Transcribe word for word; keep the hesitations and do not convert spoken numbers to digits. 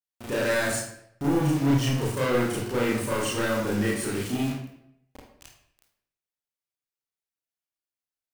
that asked, who would you prefer to play in the first round, the Knicks or the Heat?